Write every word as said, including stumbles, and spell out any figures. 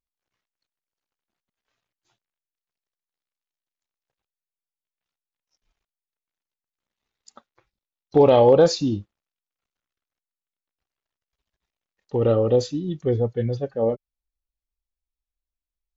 Por ahora sí, por ahora sí, y pues apenas acaba.